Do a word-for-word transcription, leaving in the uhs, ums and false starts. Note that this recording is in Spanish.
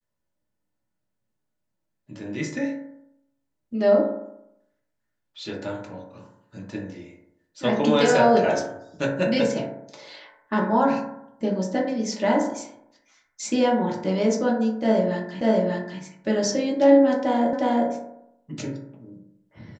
¿Entendiste? No, Yo tampoco, no entendí. Son aquí como de te va otra. sarcasmo. Dice, amor, ¿te gusta mi disfraz? Dice, sí, amor, te ves bonita de vaca, de vaca, dice, pero soy un dálmata. Dice.